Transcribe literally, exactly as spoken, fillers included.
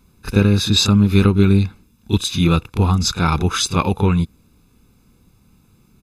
které si sami vyrobili, uctívat pohanská božstva okolní.